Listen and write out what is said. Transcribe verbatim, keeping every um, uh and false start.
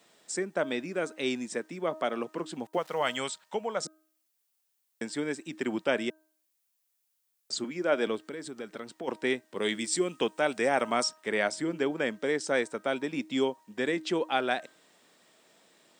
presenta medidas e iniciativas para los próximos cuatro años, como las pensiones y tributarias, subida de los precios del transporte, prohibición total de armas, creación de una empresa estatal de litio, derecho a la